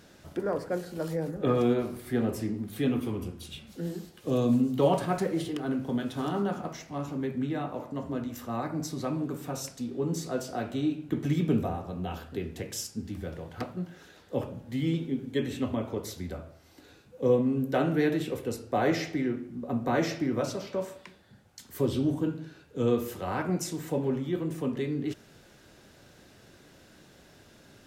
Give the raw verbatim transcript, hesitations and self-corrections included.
Bin mir auch gar nicht so lange her, ne? Äh, vierhundertfünfundsiebzig. Mhm. Ähm, dort hatte ich in einem Kommentar nach Absprache mit Mia auch nochmal die Fragen zusammengefasst, die uns als A G geblieben waren nach den Texten, die wir dort hatten. Auch die gebe ich nochmal kurz wieder. Ähm, dann werde ich auf das Beispiel, am Beispiel Wasserstoff versuchen, äh, Fragen zu formulieren, von denen ich